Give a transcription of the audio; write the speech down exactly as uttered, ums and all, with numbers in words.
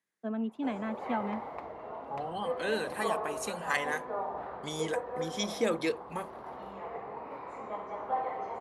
เออมันมีที่ไหนน่าเที่ยวไหมอ๋อเออถ้าอยากไปเซี่ยงไฮ้นะมีละมีที่เที่ยวเยอะมาก